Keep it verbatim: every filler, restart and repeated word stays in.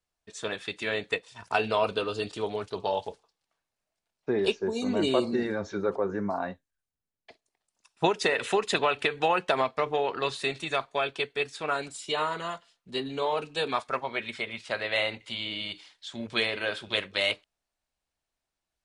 Sono effettivamente al nord, lo sentivo molto poco. Sì, E sì, ma quindi infatti non si usa quasi mai. forse, forse qualche volta, ma proprio l'ho sentito a qualche persona anziana del nord, ma proprio per riferirsi ad eventi super, super vecchi.